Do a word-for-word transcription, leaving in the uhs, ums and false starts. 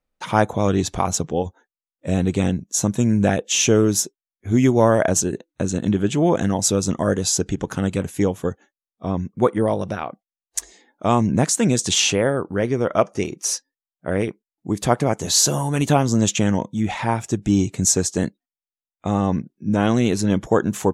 high quality as possible. And again, something that shows who you are as a as an individual and also as an artist, so people kind of get a feel for um, what you're all about. Um, next thing is to share regular updates. All right. We've talked about this so many times on this channel. You have to be consistent. Um, not only is it important for